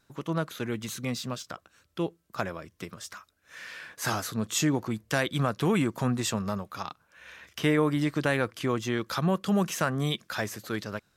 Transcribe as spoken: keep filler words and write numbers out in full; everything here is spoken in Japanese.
ことなくそれを実現しましたと彼は言っていました。さあその中国一体今どういうコンディションなのか、慶應義塾大学教授加茂智樹さんに解説をいただき